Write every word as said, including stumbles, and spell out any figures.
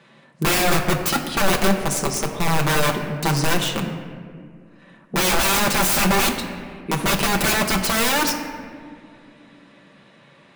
There is a particular emphasis upon the word desertion. We are going to submit if we can come to terms.